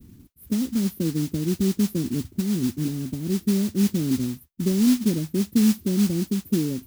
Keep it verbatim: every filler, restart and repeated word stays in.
Start by saving thirty-three percent with time on our body care and candles. Then get a fifteen stem bunch of tulips